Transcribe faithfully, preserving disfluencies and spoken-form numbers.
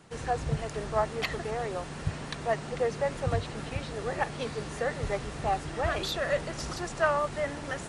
His husband had been brought here for burial, but there's been so much confusion that we're not even certain that he's passed away. I'm sure it's just all been mis